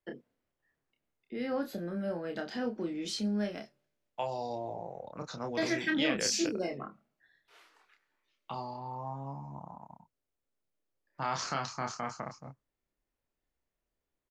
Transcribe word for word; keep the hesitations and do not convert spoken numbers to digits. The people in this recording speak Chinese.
鱼油怎么没有味道？它有股鱼腥味哎。哦，那可能我都是但是它没有气腌着吃的。味嘛。哦，啊哈哈哈哈哈。